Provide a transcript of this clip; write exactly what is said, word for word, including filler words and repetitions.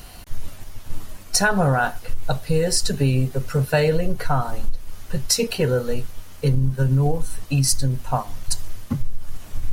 Tamarack appears to be the prevailing kind, particularly in the north-eastern part.